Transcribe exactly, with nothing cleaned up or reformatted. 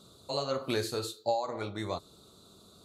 all other places or will be one.